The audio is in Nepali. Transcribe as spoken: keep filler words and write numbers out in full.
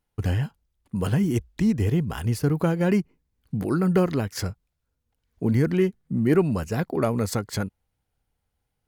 उदय, मलाई यति धेरै मानिसहरूका अगाडि बोल्न डर लाग्छ। उनीहरूले मेरो मजाक उडाउन सक्छन्।